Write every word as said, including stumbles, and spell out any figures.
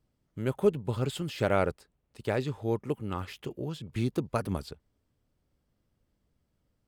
مےٚ کھوٚت بہرٕ سنٛد شرارت تکیاز ہوٹلک ناشتہٕ اوس بی تہ بد مزٕ۔